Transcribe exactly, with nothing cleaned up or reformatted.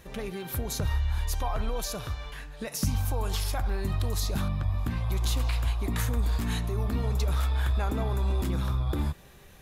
Played the enforcer, Spartan Lawser. Let C four and Shrapnel endorse ya. Your chick, your crew, they all mourned ya. Now no one will mourn ya.